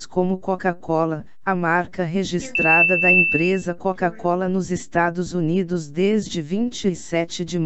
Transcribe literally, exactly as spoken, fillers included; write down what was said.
como Coca-Cola, a marca registrada da empresa Coca-Cola nos Estados Unidos desde vinte e sete de